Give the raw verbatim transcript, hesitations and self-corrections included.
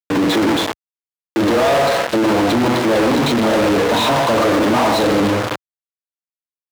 بتوجد الإدراك الموجود لا يمكن أن يتحقق بمعزل